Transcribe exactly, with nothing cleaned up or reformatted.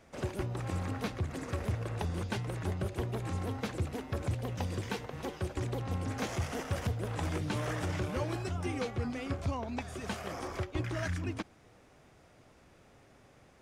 Knowing the deal, remain calm, existence. Intellectually